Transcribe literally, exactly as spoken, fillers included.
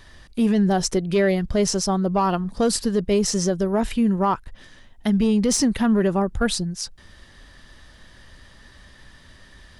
Even thus did Geryon place us on the bottom, close to the bases of the rough-hewn rock, and being disencumbered of our persons.